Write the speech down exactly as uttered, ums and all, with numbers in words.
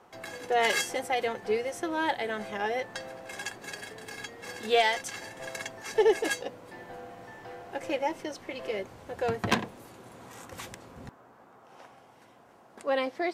But since I don't do this a lot, I don't have it yet. Okay, that feels pretty good. I'll go with that. When I first